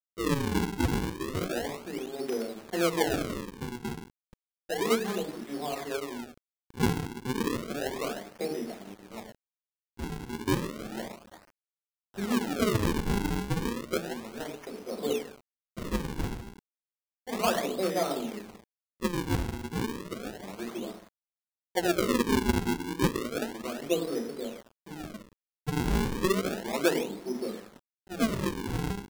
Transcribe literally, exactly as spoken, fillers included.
那个看见过，我因为他们几句话说，我过来跟你讲一句话，为什么让整个会，在整个上，他的完全是这个矛盾与互盾。